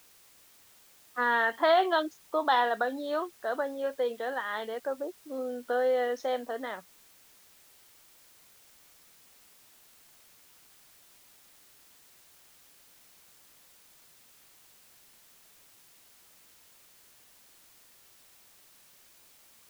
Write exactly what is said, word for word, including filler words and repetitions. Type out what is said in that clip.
À, thế ngân sách của bà là bao nhiêu? Cỡ bao nhiêu tiền trở lại để tôi biết, ừ, tôi ờ, xem thử nào.